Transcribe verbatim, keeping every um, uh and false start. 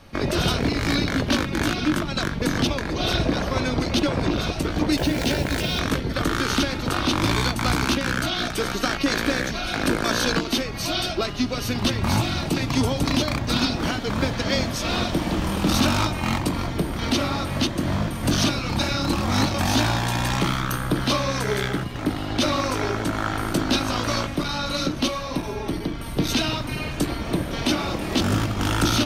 It's how easily you want it. We find out if we're holding. That's running with Yoda. But the weekend candy, maybe that was dismantled. Light it up like a candle, just cause I can't stand you. Put my shit on tapes, like you bustin' grapes. Think you holding weight, then you haven't met the apes. Stop, drop, shut them down, or I don't stop. Oh, no, that's how Rough Riders roll. Stop.